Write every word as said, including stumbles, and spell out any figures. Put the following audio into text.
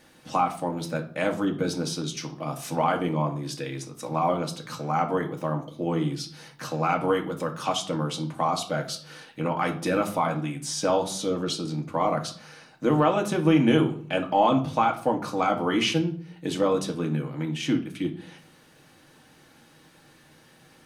platforms that every business is uh, thriving on these days, that's allowing us to collaborate with our employees, collaborate with our customers and prospects, you know, identify leads, sell services and products. They're relatively new, and on-platform collaboration is relatively new. I mean, shoot, if you